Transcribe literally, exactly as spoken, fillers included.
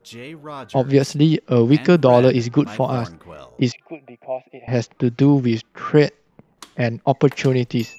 Obviously, a weaker dollar is good for us. It's good because it has to do with trade and opportunities.